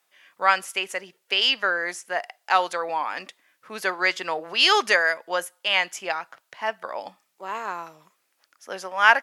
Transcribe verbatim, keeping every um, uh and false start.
Ron states that he favors the Elder Wand, whose original wielder was Antioch Peveril. Wow. So there's a lot of